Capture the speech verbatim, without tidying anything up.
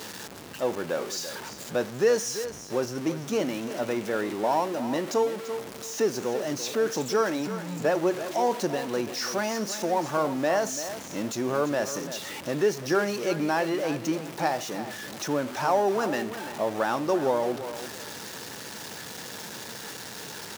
overdose. But this was the beginning of a very long mental, physical, and spiritual journey that would ultimately transform her mess into her message. And this journey ignited a deep passion to empower women around the world